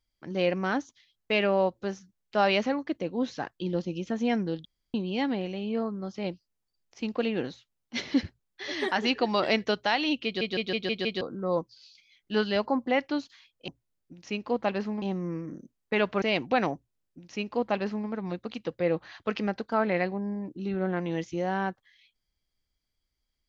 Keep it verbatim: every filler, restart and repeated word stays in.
leer más, pero pues todavía es algo que te gusta y lo seguís haciendo. Yo en mi vida me he leído, no sé, cinco libros, así como en total y que yo, yo, yo, yo, yo- yo lo, los leo completos, eh, cinco tal vez un, em, pero por, eh, bueno, cinco tal vez un número muy poquito, pero porque me ha tocado leer algún libro en la universidad